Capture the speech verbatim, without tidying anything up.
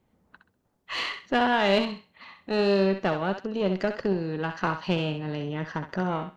ใช่เออแต่ว่าทุเรียนก็คือราคาแพงอะไรเงี้ยค่ะก็